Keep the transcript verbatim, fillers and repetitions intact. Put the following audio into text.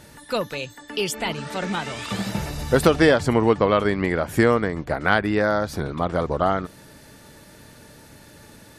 COPE. Estar informado. Estos días hemos vuelto a hablar de inmigración en Canarias, en el mar de Alborán.